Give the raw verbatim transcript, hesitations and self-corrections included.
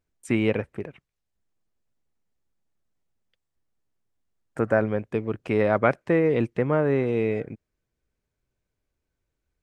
Sí, respirar. Totalmente, porque aparte el tema de,